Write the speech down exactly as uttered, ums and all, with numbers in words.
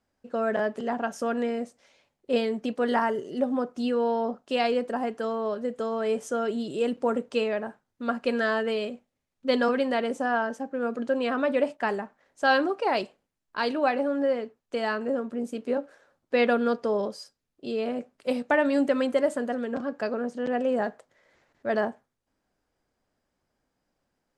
¿verdad? Las razones, en tipo la, los motivos que hay detrás de todo, de todo eso y, y el por qué, ¿verdad? Más que nada de, de no brindar esa, esa primera oportunidad a mayor escala. Sabemos que hay, hay lugares donde te dan desde un principio, pero no todos. Y es, es para mí un tema interesante, al menos acá con nuestra realidad, ¿verdad?